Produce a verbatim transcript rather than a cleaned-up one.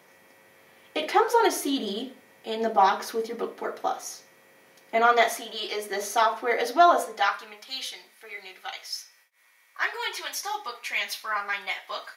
It comes on a C D in the box with your Bookport Plus. And on that C D is this software as well as the documentation for your new device. I'm going to install Book Transfer on my netbook,